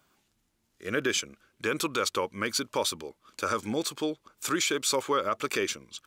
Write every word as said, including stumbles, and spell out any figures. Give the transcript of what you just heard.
In addition, Dental Desktop makes it possible to have multiple three shape software applications